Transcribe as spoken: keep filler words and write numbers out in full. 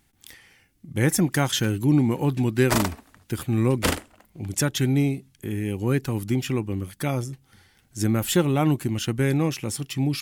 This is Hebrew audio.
בעצם כך שהארגון הוא מאוד מודרני, טכנולוגי, ומצד שני רואה את העובדים שלו במרכז, זה מאפשר לנו כמשאבי אנוש לעשות שימוש